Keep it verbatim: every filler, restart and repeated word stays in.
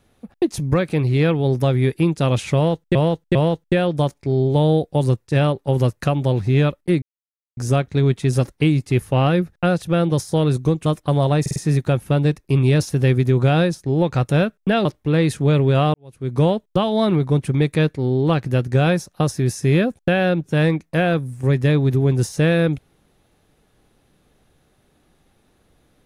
It's breaking here will give you enter a shot, shot, shot, tell that low or the tail of that candle here exactly, which is at eighty-five. Hatchman, the soul is good. That analysis you can find it in yesterday video, guys. Look at it. Now that place where we are, what we got, that one we're going to make it like that, guys, as you see it. Same thing every day, we're doing the same